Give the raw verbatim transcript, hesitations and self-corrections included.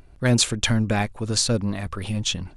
Ransford turned back with a sudden apprehension.